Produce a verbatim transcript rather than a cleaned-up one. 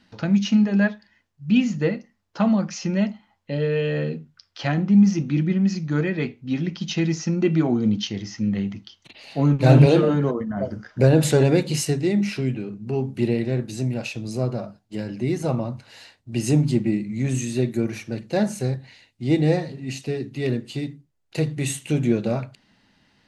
ortam içindeler. Biz de tam aksine e, kendimizi, birbirimizi görerek birlik içerisinde bir oyun içerisindeydik. Yani Oyunlarımızı benim öyle oynardık. benim söylemek istediğim şuydu. Bu bireyler bizim yaşımıza da geldiği zaman bizim gibi yüz yüze görüşmektense yine işte diyelim ki tek bir stüdyoda